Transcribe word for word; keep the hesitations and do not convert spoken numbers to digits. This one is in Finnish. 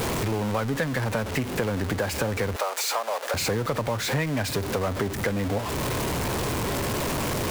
vai mitenköhän tämä tittelöinti pitäisi tällä kertaa sanoa tässä. Joka tapauksessa hengästyttävän pitkä niin kuin